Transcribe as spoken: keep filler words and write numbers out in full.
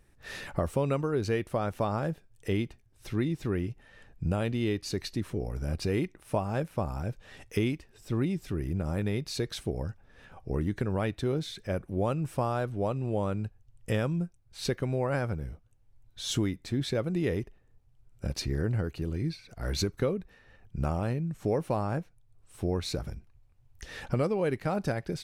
Our phone number is eight five five, eight three three, nine eight six four. That's eight five five, eight three three, nine eight six four. Or you can write to us at one five one one M Sycamore Avenue, Suite two seventy-eight. That's here in Hercules. Our zip code, nine four five four seven. Another way to contact us,